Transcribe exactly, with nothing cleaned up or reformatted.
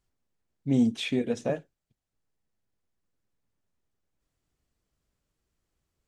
Mentira, sério?